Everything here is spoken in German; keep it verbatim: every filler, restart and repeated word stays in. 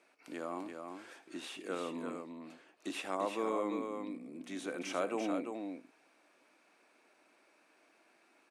Ja, ja. Ich, ähm, ich habe, ich habe diese Entscheidung, diese Entscheidung